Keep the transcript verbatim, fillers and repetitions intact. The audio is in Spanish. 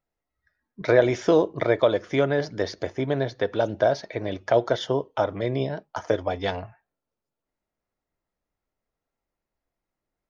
Realizó recolecciones de especímenes de plantas en el Cáucaso, Armenia, Azerbaiyán.